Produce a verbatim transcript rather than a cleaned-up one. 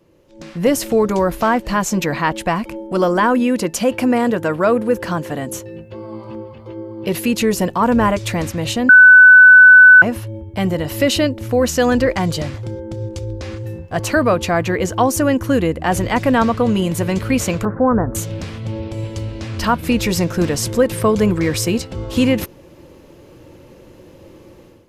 This four-door, five-passenger hatchback will allow you to take command of the road with confidence. It features an automatic transmission and an efficient four-cylinder engine. A turbocharger is also included as an economical means of increasing performance. Top features include a split folding rear seat, heated